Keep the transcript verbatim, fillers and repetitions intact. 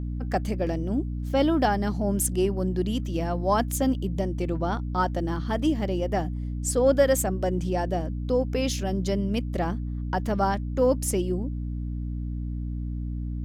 ಕಥೆಗಳನ್ನು ಫೆಲುಡಾನ ಹೋಮ್ಸ್‌ಗೆ ಒಂದು ರೀತಿಯ ವಾಟ್ಸನ್ ಇದ್ದಂತಿರುವ ಆತನ ಹದಿಹರೆಯದ ಸೋದರಸಂಬಂಧಿಯಾದ ತೋಪೇಶ್ ರಂಜನ್ ಮಿತ್ರ ಅಥವಾ ಟೋಪ್ಸೆಯು